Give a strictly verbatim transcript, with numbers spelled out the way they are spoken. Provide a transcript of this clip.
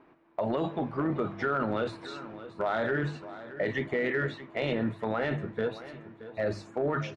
A local group of journalists, writers, educators, and philanthropists has forged